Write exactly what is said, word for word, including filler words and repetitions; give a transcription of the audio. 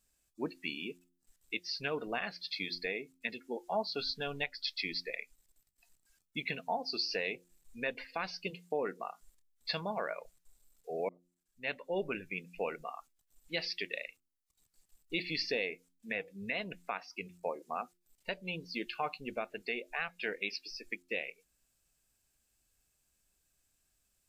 would be, it snowed last Tuesday, and it will also snow next Tuesday. You can also say, Med fasken folma, tomorrow, or Neb obelvin folma, yesterday. If you say, Med nen fasken folma, that means you're talking about the day after a specific day.